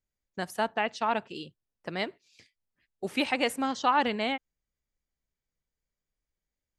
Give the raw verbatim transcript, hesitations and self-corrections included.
نفسها بتاعت شعرك ايه. تمام. وفي حاجه اسمها شعر ناعم.